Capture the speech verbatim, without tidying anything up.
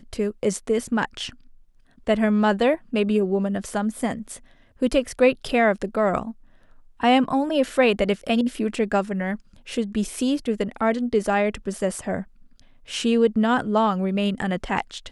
to is this much, that her mother may be a woman of some sense, who takes great care of the girl. I am only afraid that if any future governor should be seized with an ardent desire to possess her, she would not long remain unattached.